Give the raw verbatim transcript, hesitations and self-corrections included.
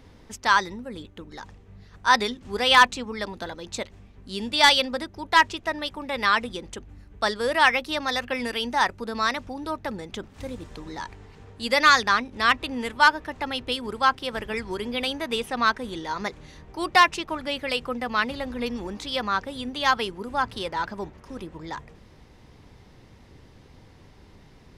ஸ்டாலின் வெளியிட்டுள்ளார். அதில் உரையாற்றியுள்ள முதலமைச்சர், இந்தியா என்பது கூட்டாட்சித்தன்மை கொண்ட நாடு என்றும் பல்வேறு அழகிய மலர்கள் நிறைந்த அற்புதமான பூந்தோட்டம் என்றும் தெரிவித்துள்ளார். இதனால்தான் நாட்டின் நிர்வாக கட்டமைப்பை உருவாக்கியவர்கள் ஒருங்கிணைந்த தேசமாக இல்லாமல் கூட்டாட்சி கொள்கைகளை கொண்ட மாநிலங்களின் ஒன்றியமாக இந்தியாவை உருவாக்கியதாகவும் கூறியுள்ளார்.